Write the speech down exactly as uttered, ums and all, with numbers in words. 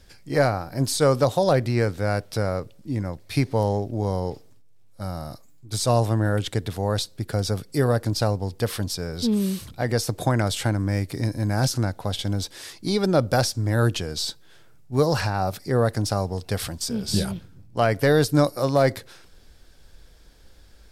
Yeah, and so the whole idea that, uh, you know, people will uh, dissolve a marriage, get divorced because of irreconcilable differences, mm. I guess the point I was trying to make in, in asking that question is even the best marriages will have irreconcilable differences. Mm-hmm. Yeah. Like there is no, uh, like,